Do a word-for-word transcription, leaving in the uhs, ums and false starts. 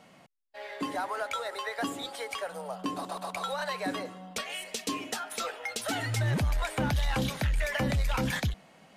क्या बोला तू? एमिवे का सीन चेंज कर दूंगा। भगवान है क्या बे?